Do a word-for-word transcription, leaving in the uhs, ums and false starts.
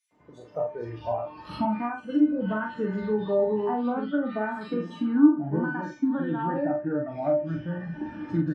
Because it's not very hot. Little boxes, little gold. I love the baskets too. Up here in the water machine.